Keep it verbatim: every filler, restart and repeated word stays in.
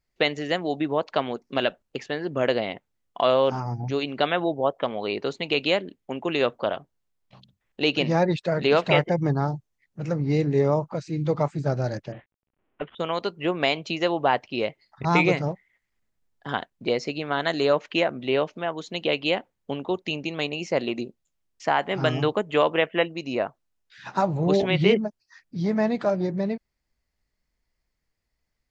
Expenses हैं वो भी बहुत कम हो, मतलब एक्सपेंसेस बढ़ गए हैं, और हाँ जो इनकम है वो बहुत कम हो गई है, तो उसने क्या किया, उनको ले ऑफ करा। लेकिन यार, स्टार्ट ले ऑफ कैसे, स्टार्टअप में ना, मतलब ये ले ऑफ का सीन तो काफी ज्यादा रहता है। अब सुनो तो, जो मेन चीज है वो बात की है। हाँ ठीक है। बताओ। हाँ, जैसे कि माना ले ऑफ किया, ले ऑफ में अब उसने क्या किया, उनको तीन तीन महीने की सैलरी दी, साथ में हाँ बंदों का जॉब रेफरल भी दिया। हाँ वो उसमें ये से मैं ये मैंने कहा, ये मैंने